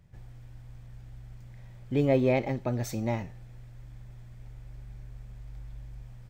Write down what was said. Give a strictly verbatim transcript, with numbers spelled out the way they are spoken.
Lingayen and Pangasinan.